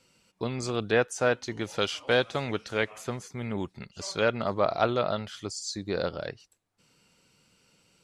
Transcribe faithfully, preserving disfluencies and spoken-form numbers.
Unsere derzeitige Verspätung beträgt fünf Minuten, es werden aber alle Anschlusszüge erreicht.